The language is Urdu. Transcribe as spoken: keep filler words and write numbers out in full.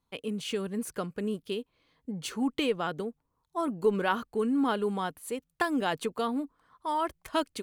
انشورنس کمپنی کے جھوٹے وعدوں اور گمراہ کن معلومات سے تنگ آ چکا ہوں اور تھک چکا ہوں۔